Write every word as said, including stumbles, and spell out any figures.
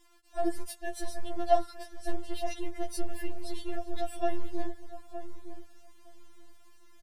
Alle Sitzplätze sind überdacht, sämtliche Stehplätze befinden sich hier unter freiem Himmel.